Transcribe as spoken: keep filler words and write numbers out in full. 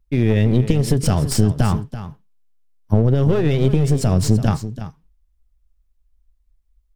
会员一定是早知道，我的会员一定是早知道。